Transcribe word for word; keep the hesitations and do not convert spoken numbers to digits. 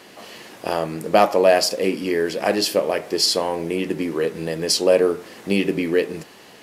um, about the last eight years, I just felt like this song needed to be written and this letter needed to be written.